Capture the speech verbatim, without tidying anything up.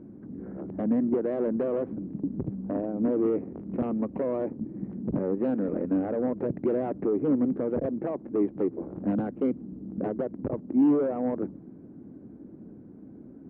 and then get Alan Dulles and uh, maybe John McCloy uh, generally. Now, I don't want that to get out to a human because I hadn't talked to these people, and I can't. I've got to talk to you. I want to